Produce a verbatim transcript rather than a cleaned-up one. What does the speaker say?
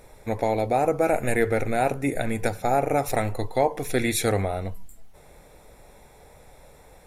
Paola Barbara, Nerio Bernardi, Anita Farra, Franco Coop, Felice Romano.